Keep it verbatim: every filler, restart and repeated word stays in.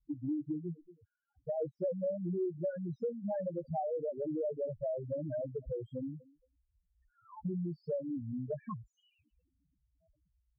by someone who's wearing the same kind of attire that later identifies them as the person who is selling you the house.